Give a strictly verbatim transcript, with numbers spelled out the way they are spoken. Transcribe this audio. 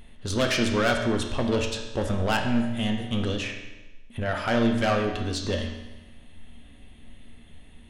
His lectures were afterwards published both in Latin and English and are highly valued to this day.